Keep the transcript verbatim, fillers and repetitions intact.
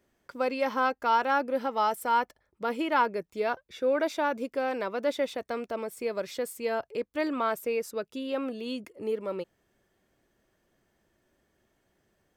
नायक् वर्यः कारागृहवासात् बहिरागत्य षोडशाधिक नवदशशतं तमस्य वर्षस्य एप्रिल् मासे स्वकीयं लीग् निर्ममे।